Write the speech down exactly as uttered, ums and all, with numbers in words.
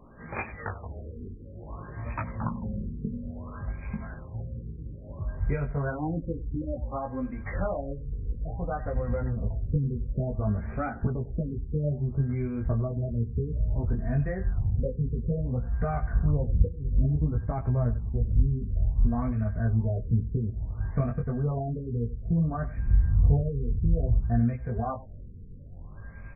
Yeah, so I only think it's no problem because I forgot that we're running extended stubs on the front. With extended stubs, you can use a lug nut like this, open-ended. But since you're putting the stock wheel, I'm using the stock lugs will be long enough as you guys can see. So when I put the wheel on there, there's too much play with the wheel and it makes it wobble.